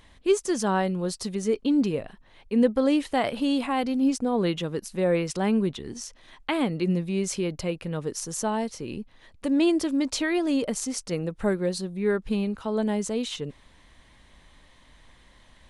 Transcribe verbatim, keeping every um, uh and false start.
His design was to visit India, in the belief that he had in his knowledge of its various languages, and in the views he had taken of its society, the means of materially assisting the progress of European colonization.